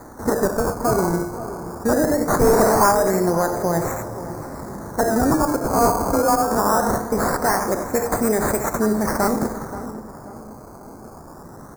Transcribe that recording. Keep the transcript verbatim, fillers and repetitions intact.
Due to the state inequality in the workforce, at the minimum of the payroll jobs is stacked at fifteen or sixteen percent.